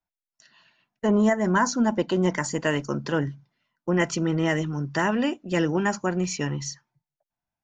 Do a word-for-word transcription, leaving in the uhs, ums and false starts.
Tenía además una pequeña caseta de control, una chimenea desmontable y algunas guarniciones.